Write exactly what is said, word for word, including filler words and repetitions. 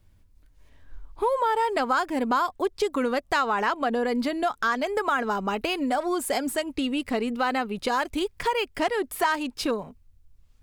હું મારા નવા ઘરમાં ઉચ્ચ ગુણવત્તાવાળા મનોરંજનનો આનંદ માણવા માટે નવું સેમસંગ ટીવી ખરીદવાના વિચારથી ખરેખર ઉત્સાહિત છું.